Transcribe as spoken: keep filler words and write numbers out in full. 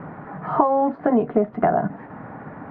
Hold the nucleus together.